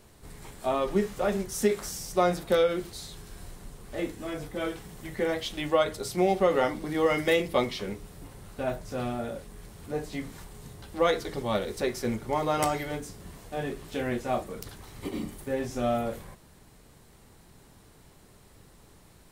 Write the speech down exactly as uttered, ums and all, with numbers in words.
Uh, with, I think, six lines of code, eight lines of code, you can actually write a small program with your own main function that uh, lets you write a compiler. It takes in command line arguments and it generates output. There's uh,